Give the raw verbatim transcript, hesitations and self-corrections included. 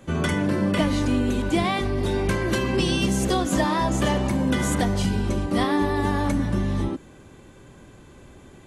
Každý den místo zázraků stačí nám.